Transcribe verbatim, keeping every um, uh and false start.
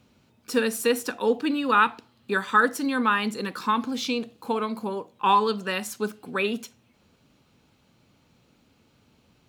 to assist to open you up, your hearts and your minds, in accomplishing, quote unquote, all of this with great